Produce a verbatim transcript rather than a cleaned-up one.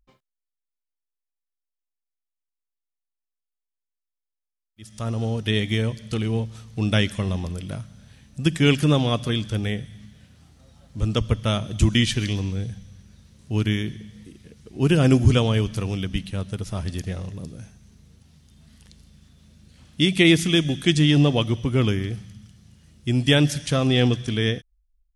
അടിസ്ഥാനമോ രേഖയോ തെളിവോ ഉണ്ടായിക്കൊള്ളണമെന്നില്ല. ഇത് കേൾക്കുന്ന മാത്രയിൽ തന്നെ ബന്ധപ്പെട്ട ജുഡീഷ്യറിയിൽ നിന്ന് ഒരു ഒരു അനുകൂലമായ ഉത്തരവും ലഭിക്കാത്തൊരു സാഹചര്യമാണുള്ളത്. ഈ കേസിൽ ബുക്ക് ചെയ്യുന്ന വകുപ്പുകൾ ഇന്ത്യൻ ശിക്ഷാ നിയമത്തിലെ